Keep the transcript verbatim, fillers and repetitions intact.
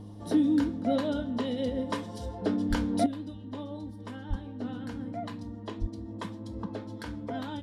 to connect to the Most High mind.